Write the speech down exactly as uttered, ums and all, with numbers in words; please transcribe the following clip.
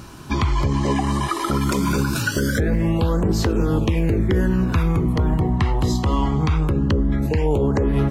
em muốn sự bình yên hằng phai sống vô định.